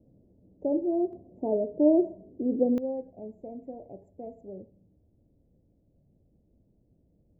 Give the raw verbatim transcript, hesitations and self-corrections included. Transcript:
Cairnhill Fire Post, Eben Road and Central Expressway.